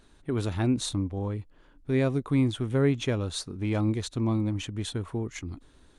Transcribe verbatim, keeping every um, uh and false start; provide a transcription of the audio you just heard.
It was a handsome boy, but the other queens were very jealous that the youngest among them should be so fortunate.